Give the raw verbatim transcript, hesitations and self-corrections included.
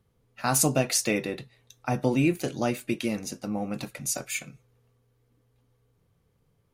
Hasselbeck stated, I believe that life begins at the moment of conception.